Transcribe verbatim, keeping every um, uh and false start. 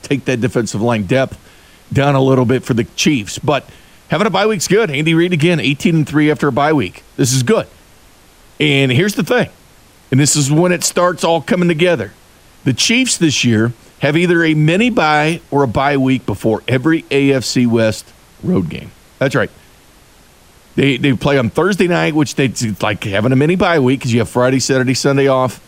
take that defensive line depth down a little bit for the Chiefs. But having a bye week's good. Andy Reid, again, eighteen and three after a bye week. This is good. And here's the thing, and this is when it starts all coming together. The Chiefs this year have either a mini bye or a bye week before every A F C West road game. That's right. They they play on Thursday night, which they, it's like having a mini bye week because you have Friday, Saturday, Sunday off.